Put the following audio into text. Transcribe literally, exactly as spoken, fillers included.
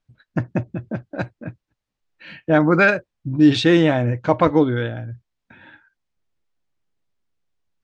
Yani bu da bir şey yani kapak oluyor yani.